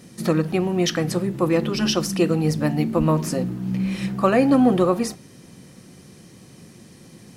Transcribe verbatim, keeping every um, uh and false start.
dwudziestoletniemu mieszkańcowi powiatu rzeszowskiego niezbędnej pomocy. Kolejno mundurowi